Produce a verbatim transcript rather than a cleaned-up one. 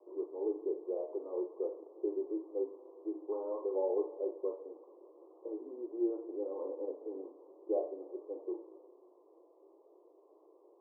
with Malika Jack and those questions too. Did this make this round of all those type questions any easier, you know, and, and it seems Jack in the potential